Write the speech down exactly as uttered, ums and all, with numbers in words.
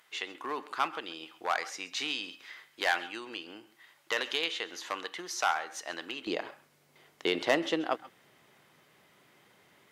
Group Company, Y C G, Yang Yuming, delegations from the two sides and the media. The intention of